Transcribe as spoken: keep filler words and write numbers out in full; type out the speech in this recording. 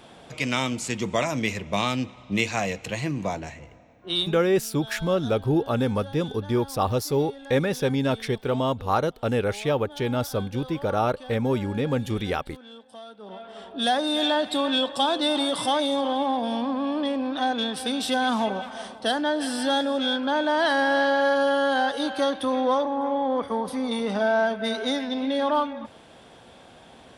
के नाम से जो बड़ा मेहरबान निहायत रहम वाला है। મંડળે સૂક્ષ્મ, લઘુ અને મધ્યમ ઉદ્યોગ સાહસો એમએસએમઈના ક્ષેત્રમાં ભારત અને રશિયા વચ્ચેના સમજૂતી કરાર એમઓયુને મંજૂરી આપી. લૈલતુલ કદ્ર ખૈરુમ મિન અલ્ફ શહર તનઝ્ઝલુલ મલાઇકતુ વર્રૂહુ ફીહા બિઇذن રબ